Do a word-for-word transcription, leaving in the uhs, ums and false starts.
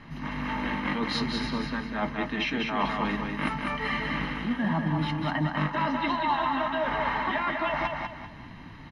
Nutzen Sie ja, bitte schön auch vorhin. Ihre haben nicht nur eine... Das ist die Jakob!